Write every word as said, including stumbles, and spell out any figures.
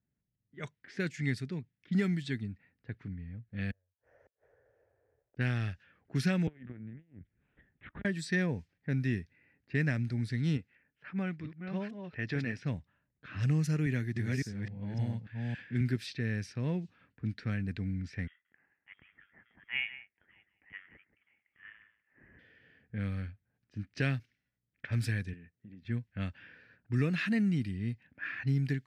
역사 중에서도 기념비적인 작품이에요. 예. 자, 구삼오일 호님이 축하해 주세요. 현디, 제 남동생이 삼월부터 대전에서 간호사로 일하게 되었어요. 어, 어. 응급실에서 분투할 내 동생. 어, 진짜 감사해야 될 일이죠. 아, 물론 하는 일이 많이 힘들